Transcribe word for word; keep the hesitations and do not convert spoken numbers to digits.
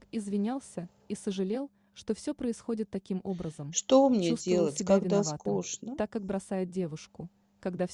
извинялся и сожалел, что все происходит таким образом. Что мне Чувствовал делать, себя когда виноватым, скучно? Так как бросает девушку, когда